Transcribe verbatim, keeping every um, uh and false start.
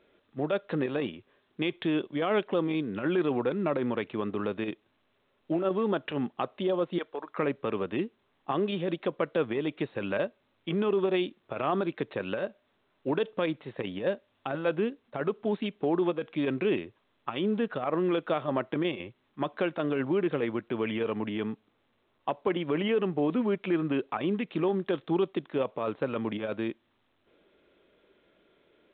முடக்க நிலை நேற்று வியாழக்கிழமை நள்ளிரவுடன் நடைமுறைக்கு வந்துள்ளது. உணவு மற்றும் அத்தியாவசிய பொருட்களை பெறுவது, அங்கீகரிக்கப்பட்ட வேலைக்கு செல்ல, இன்னொருவரை பராமரிக்க செல்ல, உடற்பயிற்சி செய்ய அல்லது தடுப்பூசி போடுவதற்கு என்று ஐந்து காரணங்களுக்காக மட்டுமே மக்கள் தங்கள் வீடுகளை விட்டு வெளியேற முடியும். அப்படி வெளியேறும் போது வீட்டிலிருந்து ஐந்து கிலோமீட்டர் தூரத்திற்கு அப்பால் செல்ல முடியாது.